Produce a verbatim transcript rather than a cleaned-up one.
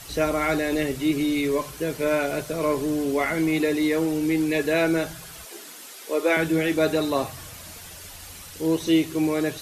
سار على نهجه واقتفى أثره وعمل ليوم الندامة. وبعد عباد الله، أوصيكم ونفسي